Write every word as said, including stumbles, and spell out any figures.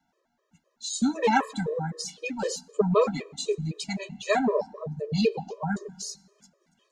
Soon afterwards, he was promoted to Lieutenant General of the Naval Armies.